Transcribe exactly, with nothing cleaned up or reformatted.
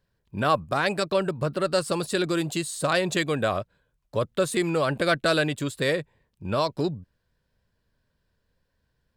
నా bank account భద్రతా సమస్యల గురించి సాయం చేయకుండా, కొత్త సిమ్‌ను అంటగట్టాలని చూస్తే నాకు